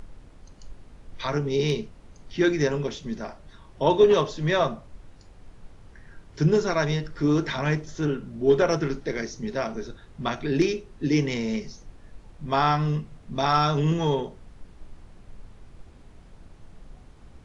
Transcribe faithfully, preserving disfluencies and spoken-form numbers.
발음이 기억이 되는 것입니다. 어근이 없으면 듣는 사람이 그 단어의 뜻을 못 알아들을 때가 있습니다. 그래서 마글리리네스, 망, 마응우,